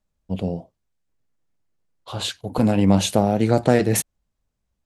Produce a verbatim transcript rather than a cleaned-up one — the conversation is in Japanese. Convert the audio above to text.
ほど。賢くなりました。ありがたいです。